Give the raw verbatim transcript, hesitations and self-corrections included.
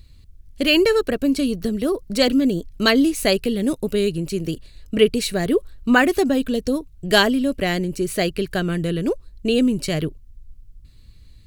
రెండవ ప్రపంచ యుద్ధంలో జర్మనీ మళ్లీ సైకిళ్లను ఉపయోగించింది, బ్రిటిష్ వారు మడత బైకులతో గాలిలో ప్రయాణించే సైకిల్ కమాండోలను నియమించారు.